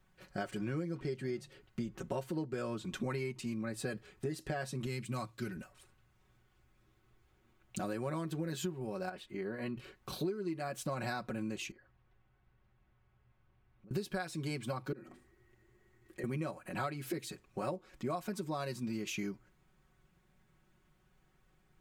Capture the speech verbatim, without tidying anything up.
After the New England Patriots beat the Buffalo Bills in twenty eighteen when I said this passing game's not good enough. Now, they went on to win a Super Bowl that year, and clearly that's not happening this year. But this passing game's not good enough. And we know it. And how do you fix it? Well, the offensive line isn't the issue.